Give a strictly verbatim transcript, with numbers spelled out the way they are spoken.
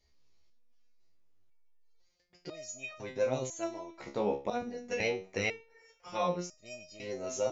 Кто из них выбирал самого крутого парня Dream Team House две недели назад?